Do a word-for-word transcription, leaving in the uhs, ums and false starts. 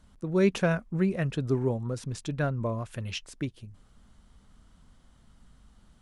The waiter re-entered the room as Mister Dunbar finished speaking.